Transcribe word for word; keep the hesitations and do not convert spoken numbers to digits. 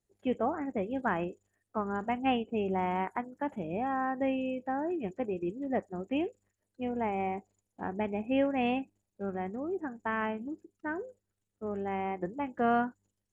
Chiều tối anh có thể như vậy, còn, à, ban ngày thì là anh có thể, a, đi tới những cái địa điểm du lịch nổi tiếng như là, à, Bà Nà Hills nè, rồi là núi Thần Tài, núi Sức Nóng, rồi là đỉnh Ban Cờ.